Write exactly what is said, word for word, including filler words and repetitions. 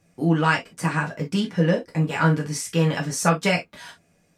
or like to have a deeper look and get under the skin of a subject,